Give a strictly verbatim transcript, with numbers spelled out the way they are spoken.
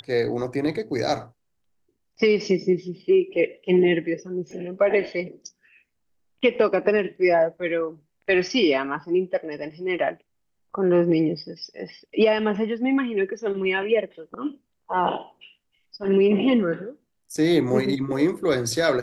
que uno tiene que cuidar. Sí, sí, sí, sí, sí, qué, qué nervios, a mí sí me parece que toca tener cuidado, pero, pero sí, además en internet en general, con los niños es, es, y además ellos me imagino que son muy abiertos, ¿no? Ah, son muy ingenuos, ¿no? Sí, muy, y muy influenciable.